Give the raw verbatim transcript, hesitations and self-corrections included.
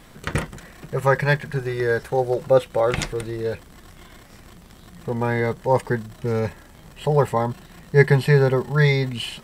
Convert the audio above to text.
if I connect it to the uh, twelve volt bus bars for the uh, for my uh, off-grid uh, solar farm, you can see that it reads